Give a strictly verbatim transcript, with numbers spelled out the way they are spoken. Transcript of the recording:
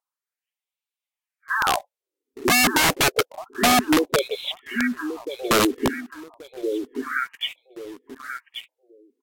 Look at the